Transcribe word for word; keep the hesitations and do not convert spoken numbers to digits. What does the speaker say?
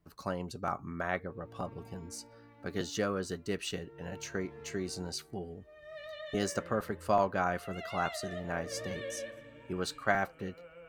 of claims about MAGA Republicans because Joe is a dipshit and a tre- treasonous fool. He is the perfect fall guy for the collapse of the United States. He was crafted